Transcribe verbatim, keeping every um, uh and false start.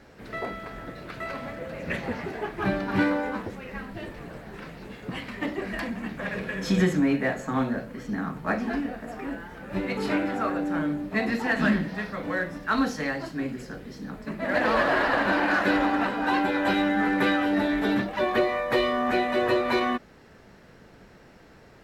She just made that song up just now. Why'd you do that? That's good. It changes all the time. It just has like different words. I'm gonna say I just made this up just now too.